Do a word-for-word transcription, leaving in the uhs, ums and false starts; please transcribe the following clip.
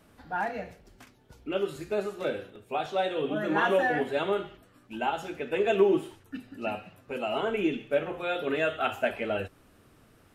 Varias. Una lucecita de esas, pues, flashlight o luz de mano, como se llaman, láser, que tenga luz. La, pues la dan y el perro juega con ella hasta que la